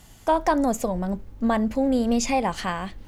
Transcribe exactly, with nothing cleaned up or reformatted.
ก็กำหนดส่งมันมันพรุ่งนี้ไม่ใช่เหรอคะ